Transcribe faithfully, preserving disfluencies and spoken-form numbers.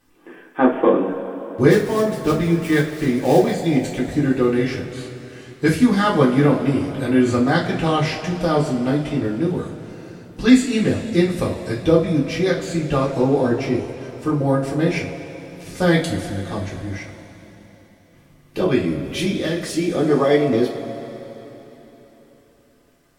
Have fun. Wavebond W G X P always needs computer donations. If you have one you don't need, and it is a Macintosh two thousand nineteen or newer, please email info at w g x c dot org for more information. Thank you for your contribution. W G X C Underwriting is